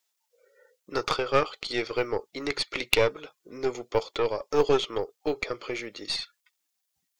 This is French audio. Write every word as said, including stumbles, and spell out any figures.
Notre erreur, qui est vraiment inexplicable, ne vous portera heureusement aucun préjudice.